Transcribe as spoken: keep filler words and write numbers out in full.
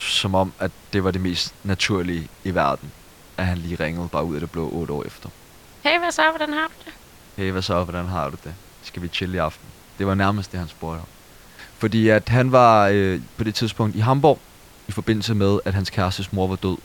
som om, at det var det mest naturlige i verden, at han lige ringede bare ud af det blå otte år efter. Hey, hvad så? Hvordan har du det? Hey, hvad så? Hvordan har du det? Skal vi chille i aften? Det var nærmest det, han spurgte om. Fordi at han var øh, på det tidspunkt i Hamburg, i forbindelse med, at hans kærestes mor var død.